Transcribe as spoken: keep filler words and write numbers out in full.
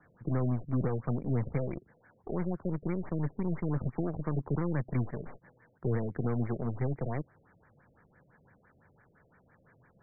Het economisch bureau van de I N G. Oorzaak van de krimp zijn de financiële gevolgen van de coronacrisis. Door de economische onzekerheid